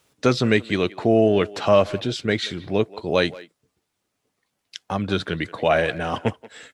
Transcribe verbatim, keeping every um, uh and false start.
doesn't make you look cool or tough. It just makes you look like I'm just gonna be quiet now